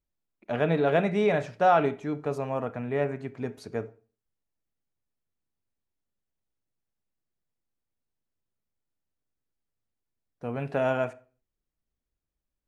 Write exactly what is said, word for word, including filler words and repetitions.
اغاني الاغاني دي انا شفتها على اليوتيوب كذا مره، كان ليها فيديو كليبس كده. طب انت